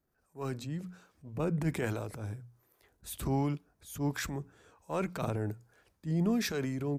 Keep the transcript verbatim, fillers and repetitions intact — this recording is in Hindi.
वह जीव बद्ध कहलाता है। स्थूल, सूक्ष्म और कारण तीनों शरीरों